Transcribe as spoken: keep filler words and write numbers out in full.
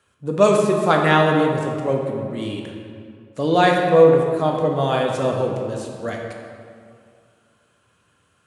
The boasted finality was a broken reed, the lifeboat of compromise a hopeless wreck.